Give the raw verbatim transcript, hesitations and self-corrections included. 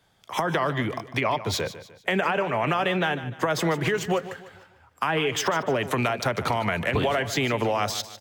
Hard to argue the opposite. And I don't know, I'm not in that dressing room. Here's what I extrapolate from that type of comment and Please. what I've seen over the last